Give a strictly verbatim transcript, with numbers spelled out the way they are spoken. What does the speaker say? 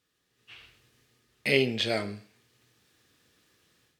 eenzaam